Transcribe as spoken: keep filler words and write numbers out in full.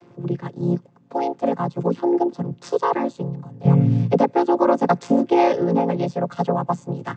우리가 이 포인트를 가지고 현금처럼 투자를 할 수 있는 건데요. 대표적으로 제가 두 개의 은행을 예시로 가져와 봤습니다.